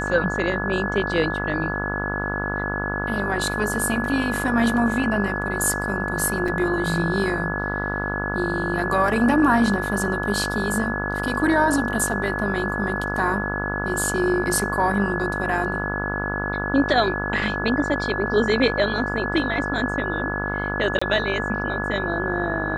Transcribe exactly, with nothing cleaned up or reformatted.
competição, seria meio entediante pra mim. É, eu acho que você sempre foi mais movida, né, por esse campo, assim, da biologia. E agora ainda mais, né, fazendo a pesquisa. Fiquei curiosa pra saber também como é que tá esse, esse corre no doutorado. Então, ai, bem cansativo. Inclusive, eu não sinto em mais final de semana. Eu trabalhei esse final de semana